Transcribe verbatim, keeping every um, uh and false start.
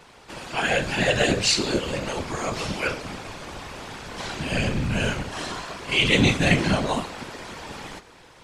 I had, had absolutely no problem with him. And uh, eat anything I want.